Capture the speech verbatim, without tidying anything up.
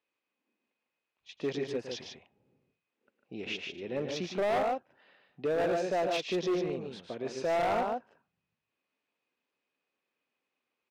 čtyřicet tři. Ještě jeden příklad. devadesát čtyři minus padesát.